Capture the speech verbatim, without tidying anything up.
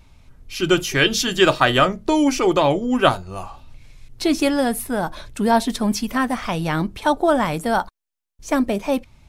使得全世界的海洋都受到污染了。这些垃圾主要是从其他的海洋飘过来的，像北太